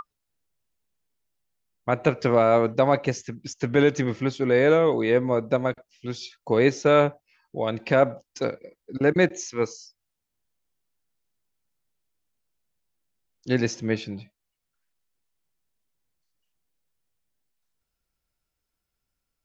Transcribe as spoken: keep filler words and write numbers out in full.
ما انت بتبقى قدامك استابيليتي بفلوس قليلة، ويا اما قدامك فلوس كويسة وانكابت ليميتس بس. ايه الاستيميشن دي؟